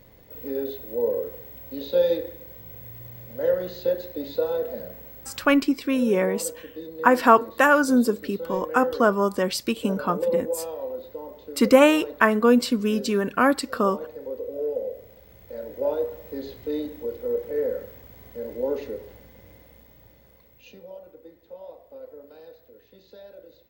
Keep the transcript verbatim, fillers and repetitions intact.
His word. You say Mary sits beside him. For twenty-three years, I've helped thousands of people up-level their speaking confidence. Today, I'm going to read you an article and wipe his feet with her hair in worship. She wanted to be taught by her master. She sat at his